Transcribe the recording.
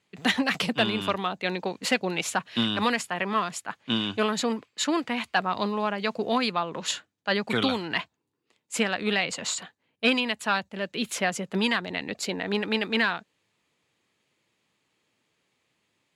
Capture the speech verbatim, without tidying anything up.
näkee tämän mm. informaation niin kuin sekunnissa mm. ja monesta eri maasta, mm. jolloin sun, sun tehtävä on luoda joku oivallus tai joku Kyllä. tunne siellä yleisössä. Ei niin, että sä ajattelet itseäsi, että minä menen nyt sinne, minä, minä, minä